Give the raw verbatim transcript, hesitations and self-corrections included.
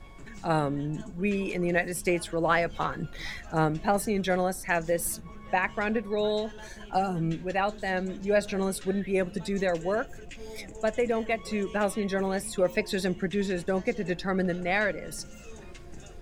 um, we in the United States rely upon. Um, Palestinian journalists have this backgrounded role. Um, without them, U S journalists wouldn't be able to do their work, but they don't get to, Palestinian journalists who are fixers and producers don't get to determine the narratives